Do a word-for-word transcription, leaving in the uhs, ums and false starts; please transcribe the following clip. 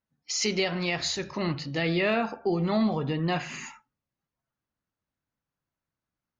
Ces dernières se comptent d'ailleurs au nombre de neuf.